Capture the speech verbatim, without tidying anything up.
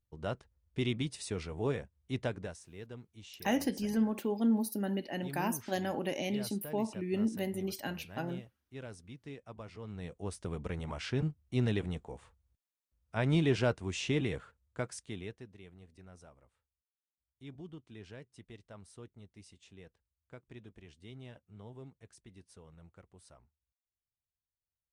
Alte Dieselmotoren musste man mit einem Gasbrenner oder Ähnlichem vorglühen, wenn sie nicht ansprangen. Они лежат в ущельях, как скелеты древних динозавров. И будут лежать теперь там сотни тысяч лет, как предупреждение новым экспедиционным корпусам.